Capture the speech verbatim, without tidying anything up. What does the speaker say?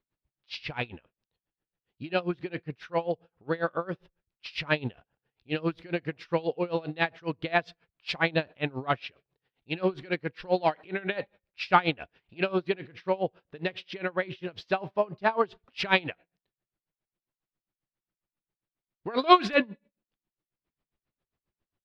China. You know who's going to control rare earth? China. You know who's going to control oil and natural gas? China and Russia. You know who's going to control our internet? China. You know who's going to control the next generation of cell phone towers? China. We're losing.